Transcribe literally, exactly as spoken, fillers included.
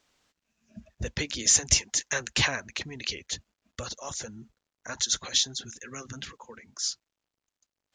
The piggy is sentient and can communicate, but often answers questions with irrelevant recordings.